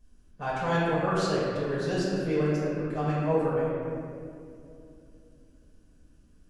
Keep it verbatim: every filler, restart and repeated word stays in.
I tried for her sake to resist the feelings that were coming over me.